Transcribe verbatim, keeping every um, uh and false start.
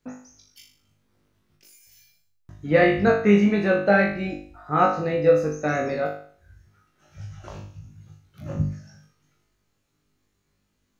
या इतना तेजी में जलता है कि हाथ नहीं जल सकता है मेरा।